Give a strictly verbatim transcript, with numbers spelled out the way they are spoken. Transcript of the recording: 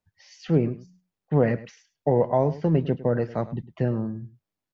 Shrimps, crabs are also major products of the town.